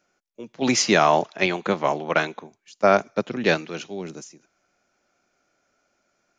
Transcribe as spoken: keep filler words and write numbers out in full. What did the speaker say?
Um policial em um cavalo branco está patrulhando as ruas da cidade.